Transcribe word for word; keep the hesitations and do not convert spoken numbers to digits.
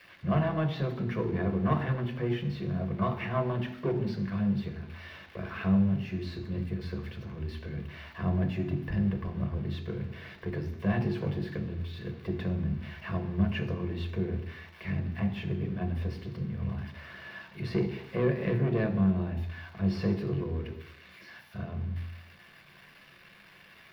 Not how much self-control you have, or not how much patience you have, or not how much goodness and kindness you have, but how much you submit yourself to the Holy Spirit, how much you depend upon the Holy Spirit, because that is what is going to determine how much of the Holy Spirit can actually be manifested in your life. You see, every day of my life, I say to the Lord, um,